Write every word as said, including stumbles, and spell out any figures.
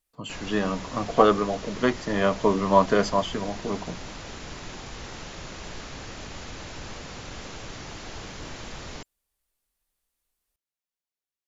un sujet incroyablement complexe et incroyablement intéressant à suivre pour le coup.